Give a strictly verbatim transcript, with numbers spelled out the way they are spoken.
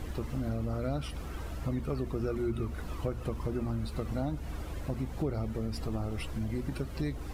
tartottan elvárást, amit azok az elődök hagytak, hagyományoztak ránk, akik korábban ezt a várost megépítették.